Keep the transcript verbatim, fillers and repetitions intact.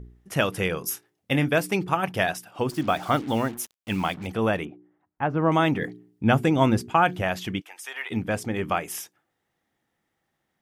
Telltales, an investing podcast hosted by Hunt Lawrence and Mike Nicoletti. As a reminder, nothing on this podcast should be considered investment advice.